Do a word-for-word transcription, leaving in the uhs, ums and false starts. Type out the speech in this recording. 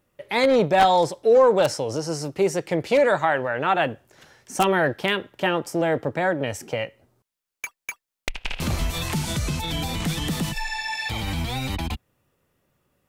any bells or whistles. This is a piece of computer hardware, not a summer camp counselor preparedness kit.